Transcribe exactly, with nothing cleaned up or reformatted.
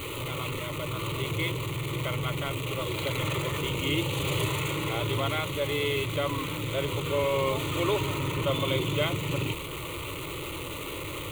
mengalami hambatan sedikit dikarenakan curah hujan yang cukup tinggi, nah, di mana dari jam dari pukul sepuluh sudah mulai hujan.